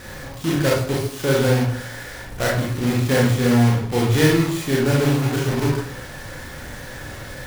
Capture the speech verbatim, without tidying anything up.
Kilka spostrzeżeń takich, którymi chciałem się podzielić. Będę mówił też o dwóch